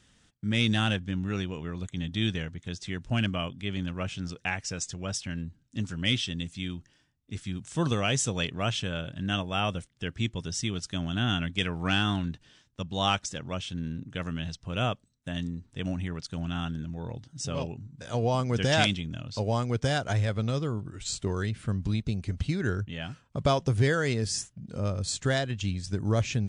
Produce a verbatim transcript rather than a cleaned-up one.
may not have been really what we were looking to do there, because to your point about giving the Russians access to Western information, if you if you further isolate Russia and not allow the, their people to see what's going on or get around the blocks that Russian government has put up, then they won't hear what's going on in the world. So well, along with they're that, changing those. Along with that, I have another story from Bleeping Computer yeah. about the various uh, strategies that Russian